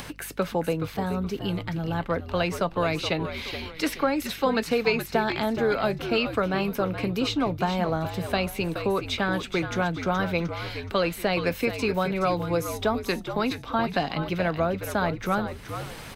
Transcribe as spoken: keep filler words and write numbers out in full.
weeks before being found in an elaborate police operation. Disgraced former T V star Andrew O'Keefe remains on conditional bail after facing court charged with drug driving. Police say the fifty-one-year-old was stopped at Point Piper and given a roadside drug